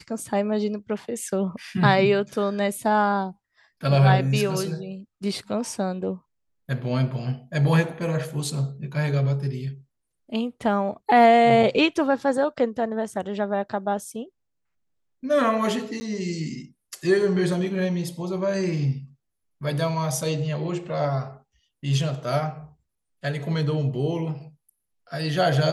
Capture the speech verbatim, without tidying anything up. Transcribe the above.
cansar, imagina o professor. Aí eu tô nessa Tá na vibe de vibe descansar, né? hoje, descansando. É bom, é bom. É bom recuperar as forças, recarregar a bateria. Então, é... e tu vai fazer o quê no teu aniversário? Já vai acabar assim? Não, a gente, eu e meus amigos né, e minha esposa vai, vai dar uma saidinha hoje para ir jantar. Ela encomendou um bolo. Aí já já